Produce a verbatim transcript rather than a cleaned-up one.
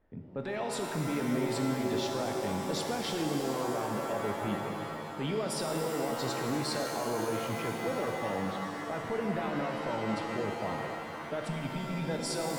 But they also can be amazingly distracting, especially when we're around other people. The U S Cellular wants us to reset our relationship with our phones by putting down our phones for fun. That's that sells